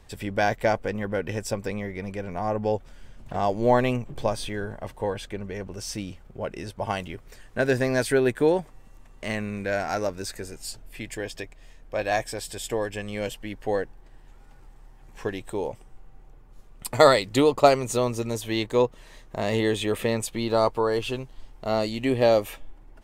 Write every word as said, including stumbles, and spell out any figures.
So if you back up and you're about to hit something, you're going to get an audible uh, warning. Plus, you're, of course, going to be able to see what is behind you. Another thing that's really cool, and uh, I love this because it's futuristic, but access to storage and U S B port, pretty cool. All right, dual climate zones in this vehicle. Uh, here's your fan speed operation. Uh, you do have